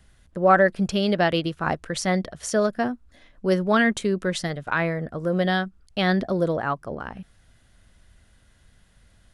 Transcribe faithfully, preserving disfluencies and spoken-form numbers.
The water contained about eighty-five percent of silica, with one or two percent of iron, alumina, and a little alkali.